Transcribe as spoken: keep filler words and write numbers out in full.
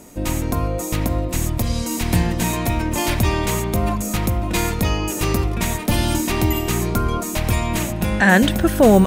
And perform